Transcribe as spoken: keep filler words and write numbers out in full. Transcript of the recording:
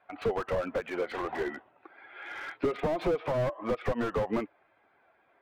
and so overturned by judicial review. The response to this was from your government